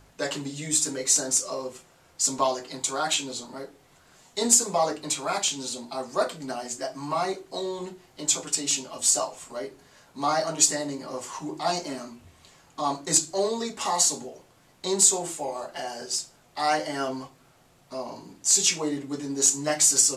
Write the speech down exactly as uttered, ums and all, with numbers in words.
that can be used to make sense of symbolic interactionism, right? In symbolic interactionism, I recognize that my own interpretation of self, right, my understanding of who I am, um, is only possible insofar as I am um, situated within this nexus of